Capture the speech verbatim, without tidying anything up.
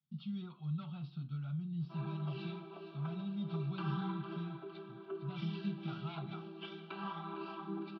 Situé au nord-est de la municipalité, dans la limite voisine qui est d'Astigarraga.